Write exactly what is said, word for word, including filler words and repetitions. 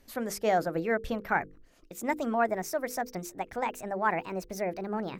from the scales of a European carp. It's nothing more than a silver substance that collects in the water and is preserved in ammonia.